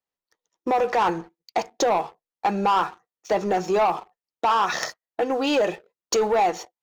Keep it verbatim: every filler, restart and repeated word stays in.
Morgan, eto, yma, ddefnyddio, bach, yn wir, diwedd.